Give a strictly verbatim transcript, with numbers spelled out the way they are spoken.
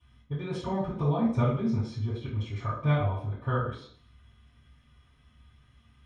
Maybe the storm put the lights out of business, suggested Mister Sharp. That often occurs.